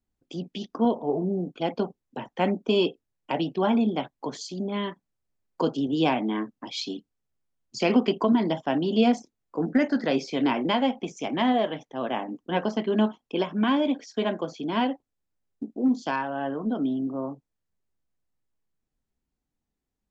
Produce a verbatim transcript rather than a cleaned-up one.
típico o un plato bastante habitual en la cocina cotidiana allí? O sea, algo que coman las familias con un plato tradicional, nada especial, nada de restaurante. Una cosa que uno, que las madres suelen cocinar un sábado, un domingo.